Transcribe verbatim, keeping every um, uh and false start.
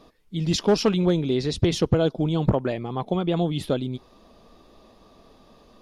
Il discorso lingua inglese spesso per alcuni è un problema, ma come abbiamo visto all'inizio